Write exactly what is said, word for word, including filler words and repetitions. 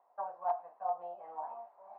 was what fulfilled me in life.